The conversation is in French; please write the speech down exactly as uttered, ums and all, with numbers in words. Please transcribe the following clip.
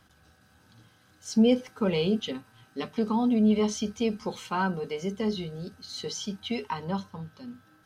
Smith College, la plus grande université pour femmes des États-Unis, se situe à Northampton.